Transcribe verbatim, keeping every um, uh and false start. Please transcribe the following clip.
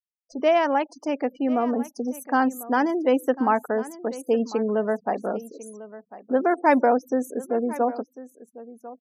Today, I'd like to take a few moments to discuss non-invasive markers for staging liver fibrosis. Liver fibrosis is the result of